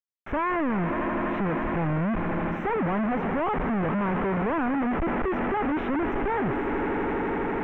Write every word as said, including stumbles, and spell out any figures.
"Sire," she explained, "someone has brought me my good wine and put this rubbish in its place."